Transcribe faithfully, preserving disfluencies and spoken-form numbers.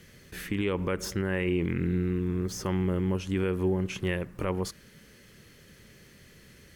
W chwili obecnej są możliwe wyłącznie prawo